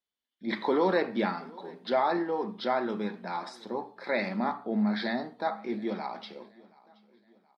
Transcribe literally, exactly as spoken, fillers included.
Il colore è bianco, giallo, giallo-verdastro, crema o magenta e violaceo.